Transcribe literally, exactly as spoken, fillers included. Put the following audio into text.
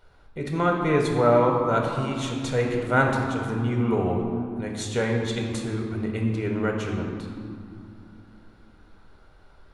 It might be as well that he should take advantage of the new law and exchange into an Indian regiment.